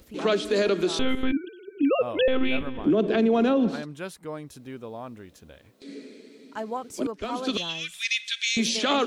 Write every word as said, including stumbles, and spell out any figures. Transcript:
Crush the head of the serpent. Oh, never mind. Not anyone else. I am just going to do the laundry today. I want to when apologize. It comes to the, we need to be sharp.